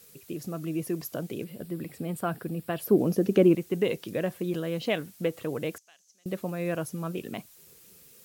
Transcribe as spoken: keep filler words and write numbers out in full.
som har blivit substantiv. Att det blir liksom en sakkunnig person. Så jag tycker det är lite bökigare. Därför gillar jag själv bättre ord expert. Men det får man ju göra som man vill med.